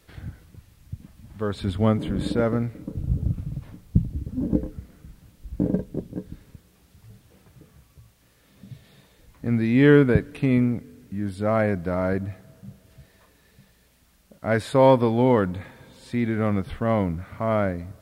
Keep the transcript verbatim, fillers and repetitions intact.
verses one through seven. In the year that King Uzziah died, I saw the Lord seated on a throne, high